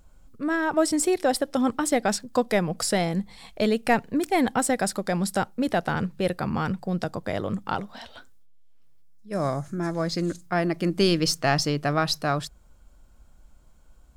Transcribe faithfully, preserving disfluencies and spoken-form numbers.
Mä voisin siirtyä sitten tuohon asiakaskokemukseen. Eli miten asiakaskokemusta mitataan Pirkanmaan kuntakokeilun alueella? Joo, mä voisin ainakin tiivistää siitä vastausta.